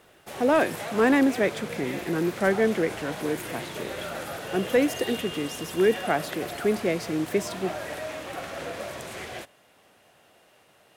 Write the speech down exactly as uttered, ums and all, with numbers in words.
Hello, my name is Rachel King and I'm the Program Director of Word Christchurch. I'm pleased to introduce this Word Christchurch twenty eighteen Festival